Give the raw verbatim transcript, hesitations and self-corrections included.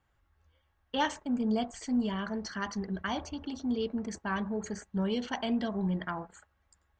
Erst in den letzten Jahren traten im alltäglichen Leben des Bahnhofes neue Veränderungen auf.